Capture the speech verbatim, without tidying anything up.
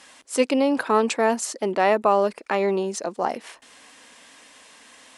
Sickening contrasts and diabolic ironies of life.